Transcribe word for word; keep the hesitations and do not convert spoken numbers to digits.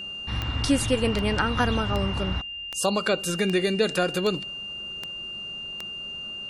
кез келгенден аңғармага мүмкүн. Самокат тизгиндегендер тартибин